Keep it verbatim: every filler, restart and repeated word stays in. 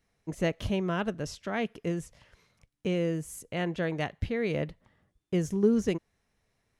that came out of the strike is, is, and during that period, is losing